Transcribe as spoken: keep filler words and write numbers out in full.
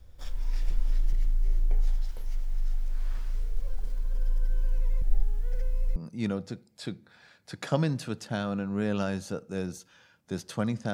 You know, to to to come into a town and realize that there's there's twenty thousand